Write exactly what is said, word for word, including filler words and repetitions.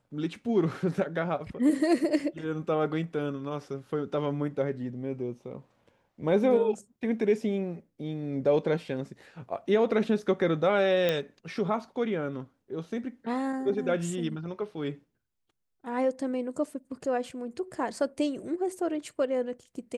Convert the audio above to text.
leite puro da garrafa. E eu não tava aguentando. Nossa, foi, tava muito ardido, meu Deus do céu. Mas eu Nossa. tenho interesse em, em dar outra chance. Ah, E a outra chance que eu quero dar é churrasco coreano. Eu sempre tive Ah, curiosidade de ir, mas sim. eu nunca fui. Ah, eu também nunca fui porque eu acho muito caro. Só tem um restaurante coreano aqui que tem